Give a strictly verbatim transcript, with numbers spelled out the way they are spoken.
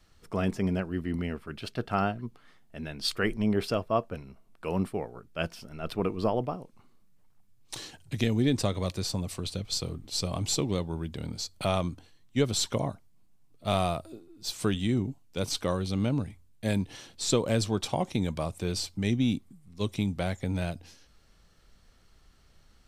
glancing in that rearview mirror for just a time and then straightening yourself up and going forward. That's and that's what it was all about. Again, we didn't talk about this on the first episode, so I'm so glad we're redoing this. Um, you have a scar. Uh, for you, that scar is a memory. And so as we're talking about this, maybe looking back in that